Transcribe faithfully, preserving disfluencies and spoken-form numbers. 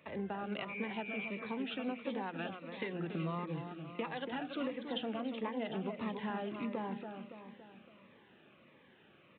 In Baden erstmal herzlich willkommen, schön, dass du da bist. Schönen guten Morgen. Ja, eure Tanzschule gibt es ja schon ganz lange in Wuppertal, über